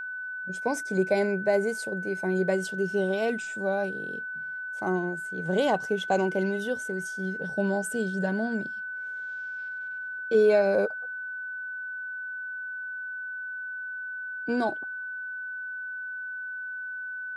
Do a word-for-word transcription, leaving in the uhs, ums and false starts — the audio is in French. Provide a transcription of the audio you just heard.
Je pense qu'il est quand même basé sur des enfin, il est basé sur des faits réels, tu vois? Et enfin, c'est vrai. Après, je sais pas dans quelle mesure, c'est aussi romancé évidemment, mais et heu, non.